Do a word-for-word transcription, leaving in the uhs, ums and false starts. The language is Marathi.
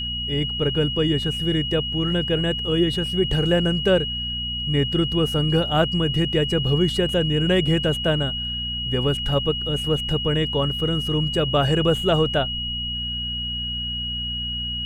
एक प्रकल्प यशस्वीरित्या पूर्ण करण्यात अयशस्वी ठरल्यानंतर नेतृत्व संघ आतमध्ये त्याच्या भविष्याचा निर्णय घेत असताना व्यवस्थापक अस्वस्थपणे कॉन्फरन्स रूमच्या बाहेर बसला होता.